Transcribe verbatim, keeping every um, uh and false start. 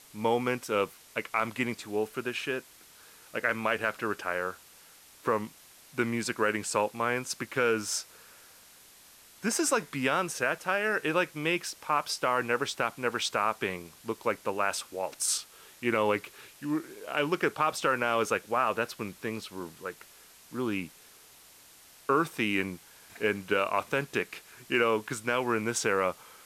moment of, like, I'm getting too old for this shit. Like, I might have to retire from the music writing salt mines, because this is, like, beyond satire. It, like, makes pop star Never Stop, Never Stopping look like the last waltz. You know, like, you. I look at pop star now as, like, wow, that's when things were, like, really earthy and, and uh, authentic, you know, because now we're in this era.